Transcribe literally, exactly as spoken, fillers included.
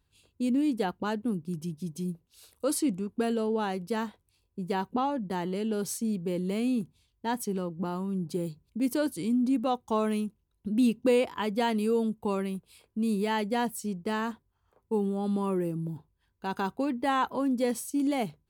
Inú Ìjàpá dùn gidigidi, ó sì dúpẹ́ lọ́wọ́ ajá. Ìjàpá ọ̀dàlẹ̀ lọ sí ibẹ̀ lẹ́yìn láti lọ gba oúnjẹ. Ibi tó ti ń díbọ́n kọrin bíi pé ajá ni ó ń kọrin ni ìyá ajá ti dá ohùn ọmọ rẹ̀ mọ̀. Kàkà kó dá oúnjẹ sílẹ̀,